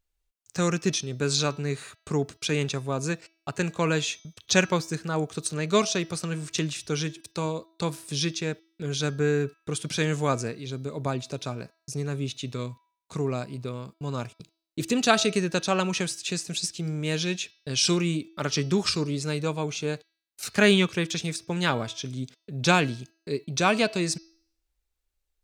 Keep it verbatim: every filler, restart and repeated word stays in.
teoretycznie, bez żadnych prób przejęcia władzy, a ten koleś czerpał z tych nauk to, co najgorsze i postanowił wcielić w to, ży- w to, to w życie, żeby po prostu przejąć władzę i żeby obalić T'Challę z nienawiści do króla i do monarchii. I w tym czasie, kiedy T'Challa musiał się z tym wszystkim mierzyć, Shuri, a raczej duch Shuri znajdował się w krainie, o której wcześniej wspomniałaś, czyli Djali. I Djalia to jest